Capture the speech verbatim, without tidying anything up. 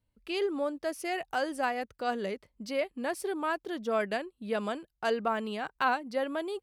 वकील मोंतासेर अल ज़ायत कहलथि जे नस्र मात्र जॉर्डन, यमन, अल्बानिया आ जर्मनी